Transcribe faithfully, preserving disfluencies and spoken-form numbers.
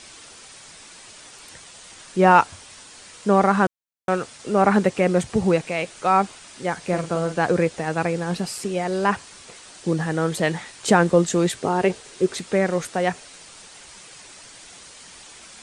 Ja Noorahan, on, Noorahan tekee myös puhujakeikkaa ja kertoo mm-hmm. tätä yrittäjätarinaansa siellä, kun hän on sen Jungle Juice Barin yksi perustaja.